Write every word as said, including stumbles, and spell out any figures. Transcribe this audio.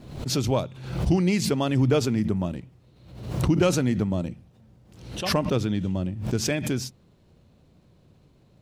This is what? Who needs the money? Who doesn't need the money? Who doesn't need the money? Trump, Trump doesn't need the money. DeSantis